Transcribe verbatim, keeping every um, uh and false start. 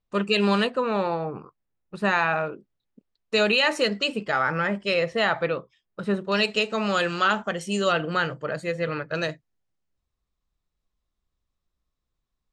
porque el mono es como, o sea, teoría científica, va, no es que sea, pero o se supone que es como el más parecido al humano, por así decirlo, ¿me entendés?